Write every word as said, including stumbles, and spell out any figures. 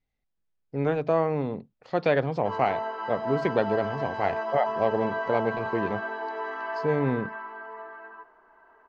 มันน่าจะต้องเข้าใจกันทั้งสองฝ่ายอะแบบรู้สึกแบบเดียวกันทั้งสองฝ่ายว่าเรากำลังกำลังเป็นคนคุยอยู่เนาะซึ่ง